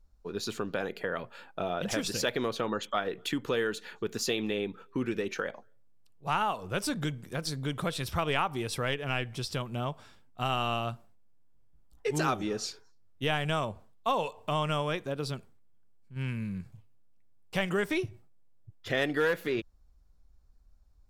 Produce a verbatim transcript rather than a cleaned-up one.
This is from Bennett Carroll. Uh, have the second most homers by two players with the same name. Who do they trail? Wow, that's a good that's a good question. It's probably obvious, right? And I just don't know. Uh, it's ooh. obvious. Yeah, I know. Oh, oh no, wait, that doesn't. Hmm. Ken Griffey? Ken Griffey.